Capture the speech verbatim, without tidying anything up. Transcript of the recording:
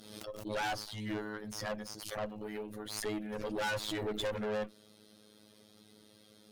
last year, and sadness is probably overstated, but last year with Kevin Durant